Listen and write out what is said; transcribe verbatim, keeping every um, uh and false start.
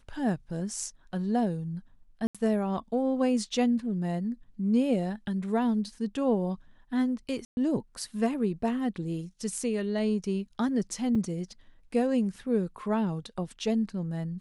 purpose alone, as there are always gentlemen near and round the door, and it looks very badly to see a lady unattended going through a crowd of gentlemen.